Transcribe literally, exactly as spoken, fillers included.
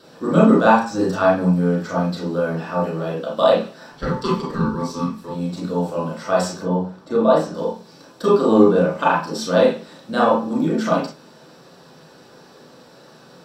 Remember back to the time when you were trying to learn how to ride a bike? How difficult was it for you to go from a tricycle to a bicycle? Took a little bit of practice, right? Now, when you're trying to